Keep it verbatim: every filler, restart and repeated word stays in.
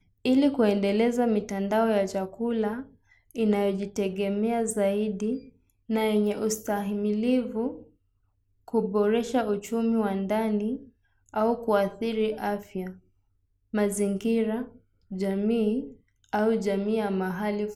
ili kuendeleza mitandao ya chakula inayojitegemea zaidi na yenye ustahimilivu, kuboresha uchumi wa ndani au kuathiri afya, mazingira, jamii au jamii ya mahali